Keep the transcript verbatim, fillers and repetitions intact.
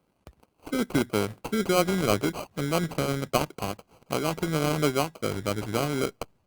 Two people, two driving luggage, and one car in the back part, are walking around a rock road that is well lit.